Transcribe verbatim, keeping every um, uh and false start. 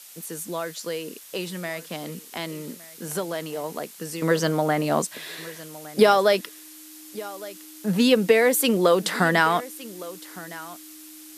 This is largely Asian American and zillennial, like the Zoomers and millennials. Y'all, like, y'all, like the embarrassing low turnout, low turnout